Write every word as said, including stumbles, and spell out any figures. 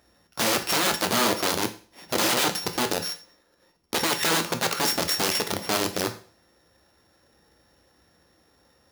I have cast a ballot for you, and I have asked the purpose. If I cannot put the Christmas tree up in front of you,